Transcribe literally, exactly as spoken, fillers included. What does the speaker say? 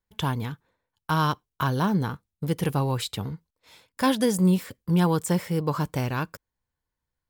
doświadczania, a Alana wytrwałością. Każde z nich miało cechy bohatera,